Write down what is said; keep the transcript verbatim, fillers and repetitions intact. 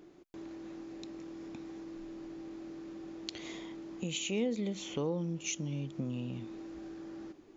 исчезли солнечные дни.